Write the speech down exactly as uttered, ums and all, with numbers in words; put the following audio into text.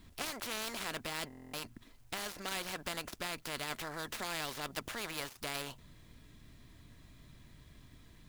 Aunt Jane had a bad night, as might have been expected after her trials of the previous day.